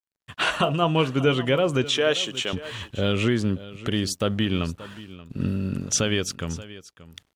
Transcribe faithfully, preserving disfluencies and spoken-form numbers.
Она может быть даже гораздо чаще, чем жизнь при стабильном советском